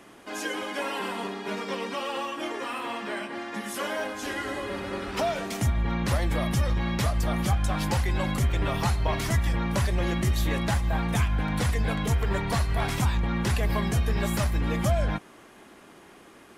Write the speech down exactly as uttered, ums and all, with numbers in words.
Smoking, no cooking, the hot box. Fucking on your bitch, yeah, that, that, that. Cooking up dope in the crock pot. We came from nothing to something, nigga.